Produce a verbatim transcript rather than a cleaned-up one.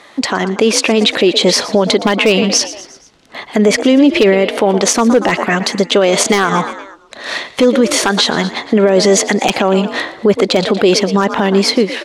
time, these strange creatures haunted my dreams, and this gloomy period formed a sombre background to the joyous now, filled with sunshine and roses and echoing with the gentle beat of my pony's hoof.